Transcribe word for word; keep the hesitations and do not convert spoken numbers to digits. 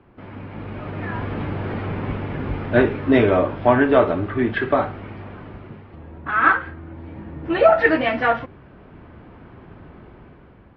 哎，那个黄神叫咱们出去吃饭。啊？怎么又这个点叫出？